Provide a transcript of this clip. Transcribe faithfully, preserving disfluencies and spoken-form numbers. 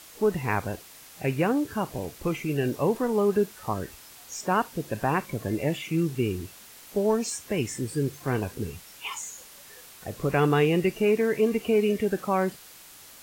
would have it, a young couple pushing an overloaded cart stopped at the back of an S U V, four spaces in front of me. Yes! I put on my indicator, indicating to the cars,